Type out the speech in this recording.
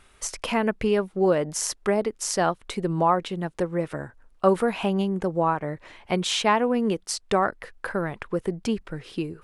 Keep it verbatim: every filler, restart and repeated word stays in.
vast canopy of wood spread itself to the margin of the river, overhanging the water and shadowing its dark current with a deeper hue.